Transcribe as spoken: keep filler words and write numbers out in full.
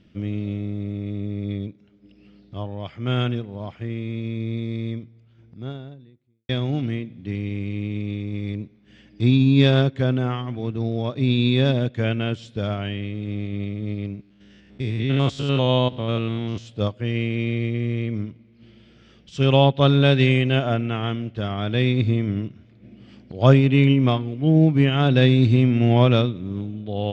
آمين. الرحمن الرحيم مالك يوم الدين إياك نعبد وإياك نستعين اهدنا الصراط المستقيم صراط الذين أنعمت عليهم غير المغضوب عليهم ولا الضالين.